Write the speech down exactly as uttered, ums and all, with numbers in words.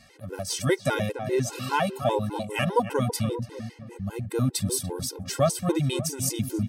A strict diet is high-quality animal protein and my go-to source of trustworthy meats and seafood